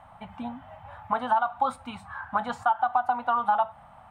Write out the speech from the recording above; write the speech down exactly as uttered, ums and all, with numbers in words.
तीन म्हणजे झाला पस्तीस, म्हणजे साता पाचा मित्रांनो झाला